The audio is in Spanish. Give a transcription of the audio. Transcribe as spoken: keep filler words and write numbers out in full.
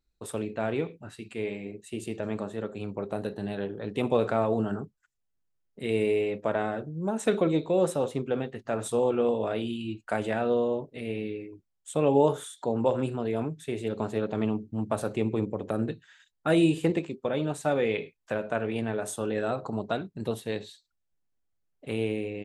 solitario, así que sí, sí, también considero que es importante tener el, el tiempo de cada uno, ¿no? Eh, para hacer cualquier cosa o simplemente estar solo, ahí callado, eh, solo vos con vos mismo, digamos, sí, sí, lo considero también un, un pasatiempo importante. Hay gente que por ahí no sabe tratar bien a la soledad como tal, entonces